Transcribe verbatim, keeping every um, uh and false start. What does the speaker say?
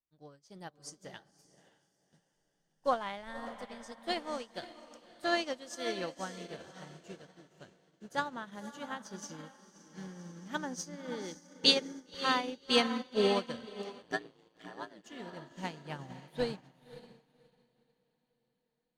我现在不是这样子。过来啦，这边是最后一个，最后一个就是有关那个韩剧的部分，你知道吗？韩剧它其实，嗯，他们是边拍边播的，跟台湾的剧有点不太一样哦，所以。